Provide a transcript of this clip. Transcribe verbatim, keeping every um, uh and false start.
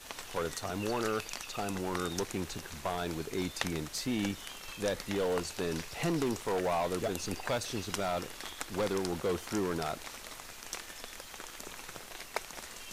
part of Time Warner. Time Warner looking to combine with A T and T. That deal has been pending for a while. There have yep. been some questions about whether it will go through or not.